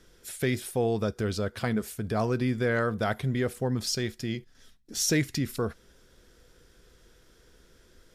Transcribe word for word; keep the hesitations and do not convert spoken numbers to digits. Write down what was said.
faithful, that there's a kind of fidelity there. That can be a form of safety. Safety for